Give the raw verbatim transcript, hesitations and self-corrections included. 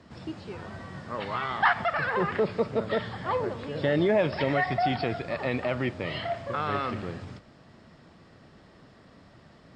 Teach you. Oh, wow. I really Jen, you have so much to teach us and everything, basically. Um,